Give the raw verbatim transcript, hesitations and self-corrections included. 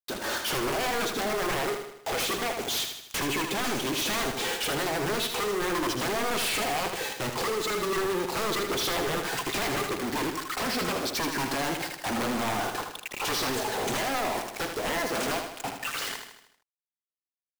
So now it's down the road, push the buttons. Two, three times each time. So now this clean room is now shut and close into the room, close into the cell room. You can't hit the computer. Push the buttons two, three times and then go out. Just like that. Now, if the hands are up,